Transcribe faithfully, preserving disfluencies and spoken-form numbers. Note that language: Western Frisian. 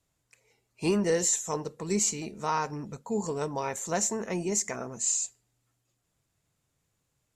Hynders fan de polysje waarden bekûgele mei flessen en jiskammers.